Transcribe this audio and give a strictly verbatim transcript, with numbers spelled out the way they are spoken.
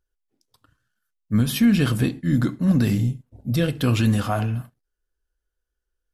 Monsieur Gervais Hugues Hondeil, directeur général.